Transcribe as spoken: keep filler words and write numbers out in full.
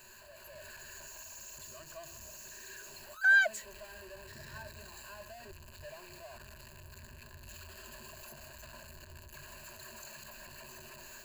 It's uncomfortable. What?